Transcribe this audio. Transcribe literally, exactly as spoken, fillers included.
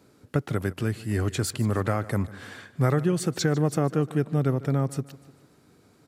Petr Wittlich je jihočeským rodákem. Narodil se dvacátého třetího května devatenáct set